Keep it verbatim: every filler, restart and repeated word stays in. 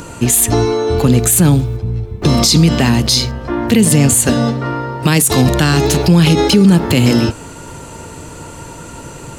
Conexão, intimidade, presença, mais contato com arrepio na pele.